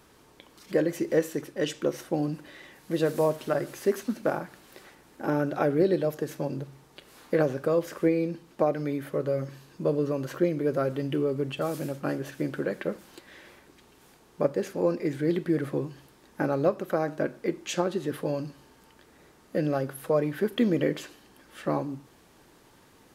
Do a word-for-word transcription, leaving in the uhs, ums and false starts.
Galaxy S six Edge Plus phone, which I bought like six months back, and I really love this phone. It has a curved screen. Pardon me for the bubbles on the screen because I didn't do a good job in applying the screen protector. But this phone is really beautiful, and I love the fact that it charges your phone in like forty to fifty minutes from